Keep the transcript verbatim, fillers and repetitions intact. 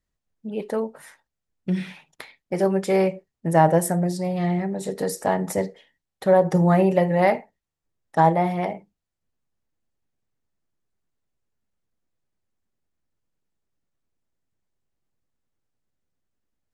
ये तो ये तो मुझे ज्यादा समझ नहीं आया। मुझे तो इसका आंसर थोड़ा धुआं ही लग रहा है, काला है।